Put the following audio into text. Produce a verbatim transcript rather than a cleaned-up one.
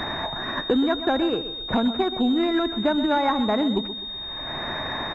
음력설이 전체 공휴일로 지정되어야 한다는 목